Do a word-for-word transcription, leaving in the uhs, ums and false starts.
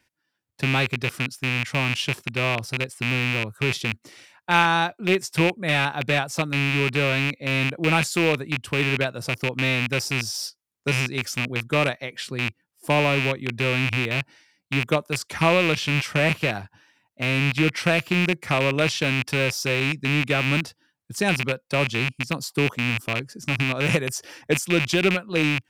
to make a difference then and try and shift the dial? So that's the million dollar question. Uh, let's talk now about something you're doing. And when I saw that you tweeted about this, I thought, man, this is this is excellent. We've got to actually follow what you're doing here. You've got this coalition tracker, and you're tracking the coalition to see the new government. It sounds a bit dodgy. He's not stalking them, folks. It's nothing like that. It's it's legitimately